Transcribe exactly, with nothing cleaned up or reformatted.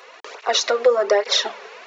А что было дальше?